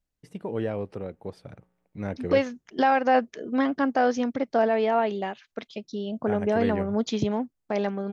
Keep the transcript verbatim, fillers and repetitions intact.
¿Artístico o ya otra cosa? Nada que ver. Pues la verdad me ha encantado siempre toda la vida bailar, porque aquí en Ah, Colombia qué bailamos bello. muchísimo, bailamos